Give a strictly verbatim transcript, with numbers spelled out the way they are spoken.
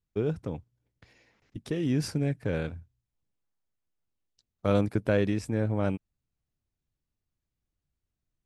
Burton? E que é isso, né, cara? Falando que o Tyrese não ia arrumar.